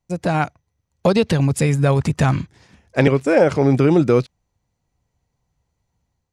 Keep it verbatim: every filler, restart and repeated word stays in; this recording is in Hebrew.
אז אתה עוד יותר מוצא הזדהות איתם. אני רוצה, אנחנו מדברים על דעות